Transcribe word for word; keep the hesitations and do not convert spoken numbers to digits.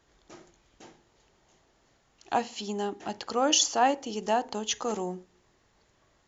афина откроешь сайт еда точка ру